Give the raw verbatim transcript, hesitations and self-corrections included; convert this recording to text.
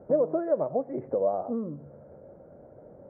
でもそれでも欲しい人は、うん、